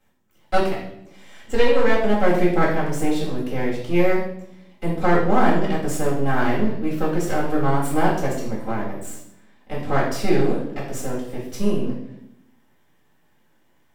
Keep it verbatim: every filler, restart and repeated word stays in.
Okay, today we're wrapping up our three-part conversation with Carriage Gear. In part one, episode nine, we focused on Vermont's lab testing requirements. In part two, episode fifteen,